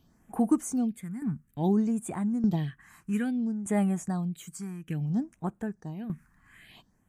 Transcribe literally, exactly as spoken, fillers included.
고급 승용차는 어울리지 않는다. 이런 문장에서 나온 주제의 경우는 어떨까요?